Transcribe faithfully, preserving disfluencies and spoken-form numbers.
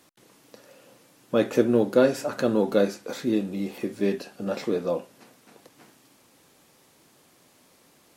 Mae cefnogaeth ac anogaeth rhieni hefyd yn allweddol.